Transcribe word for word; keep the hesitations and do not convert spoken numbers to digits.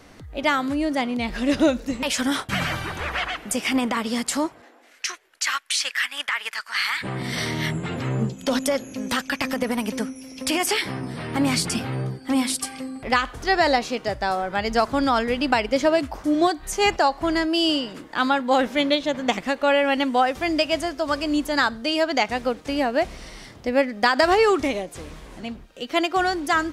এটা আমিও জানি না এখনো অবধি। এই শোনো, যেখানে দাঁড়িয়ে আছো চুপচাপ সেখানেই দাঁড়িয়ে থাকো, হ্যাঁ? দরজায় ধাক্কা টাক্কা দেবে না কিন্তু, ঠিক আছে? আমি আসছি আমি আসছি রাত্রেবেলা, সেটা তাও মানে যখন অলরেডি বাড়িতে সবাই ঘুমোচ্ছে তখন আমি আমার বয়ফ্রেন্ডের সাথে দেখা করার, মানে বয়ফ্রেন্ড ডেকেছে তোমাকে নিচে নামতেই হবে, দেখা করতেই হবে। তো এবার দাদাভাইও উঠে গেছে, মানে এখানে কোনো জান